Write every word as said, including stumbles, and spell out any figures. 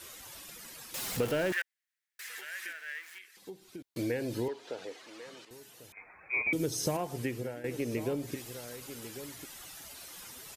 बताया जा रहा है कि उक्त मेन रोड का है, मेन रोड का है, तो में साफ दिख रहा है कि निगम दिख रहा है कि निगम